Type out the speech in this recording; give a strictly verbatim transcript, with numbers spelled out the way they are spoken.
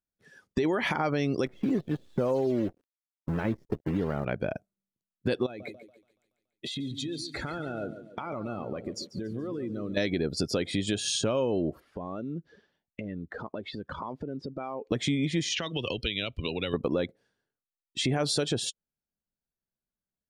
they were having, like, she is just so nice to be around, I bet. That, like, she's just kind of, I don't know, like, it's, there's really no negatives. It's like, she's just so fun, and, like, she's a confidence about, like, she, she struggled opening it up or whatever, but, like, she has such a